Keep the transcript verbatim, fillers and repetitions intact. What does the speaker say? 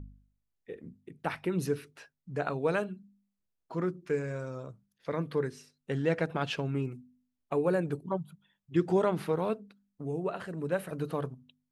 التحكيم زفت ده اولا. كرة آه، فران توريس اللي هي كانت مع تشاوميني، اولا دي كرة دي كرة انفراد، وهو اخر مدافع، دي طرد.